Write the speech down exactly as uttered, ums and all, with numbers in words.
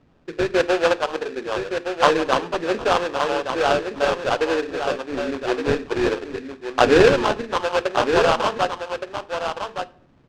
ஐம்பது வருஷம் அதே மாதிரி நம்ம மட்டும் அதே மட்டும் தான் போராடுறோம்.